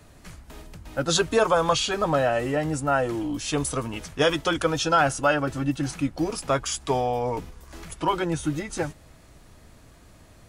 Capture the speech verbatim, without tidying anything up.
Это же первая машина моя, и я не знаю, с чем сравнить. Я ведь только начинаю осваивать водительский курс, так что строго не судите.